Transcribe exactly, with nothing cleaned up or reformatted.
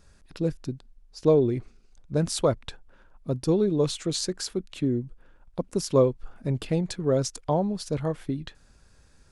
It lifted, slowly, then swept, a dully lustrous six-foot cube, up the slope and came to rest almost at her feet.